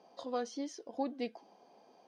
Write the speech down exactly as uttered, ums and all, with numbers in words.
quatre-vingt-six route des Coux